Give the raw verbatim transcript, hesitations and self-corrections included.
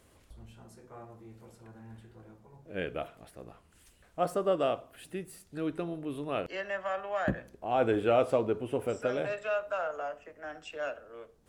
Sunt șanse ca anul viitor să vedem muncitori acolo? E, da, asta da. Asta da, da. Știți, ne uităm în buzunar. E în evaluare. A, deja s-au depus ofertele? Sunt deja, da, la financiar.